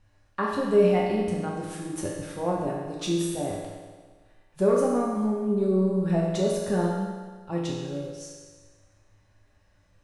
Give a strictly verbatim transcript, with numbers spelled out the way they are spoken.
After they had eaten of the fruit set before them, the chief said, "Those among whom you have just come are generous."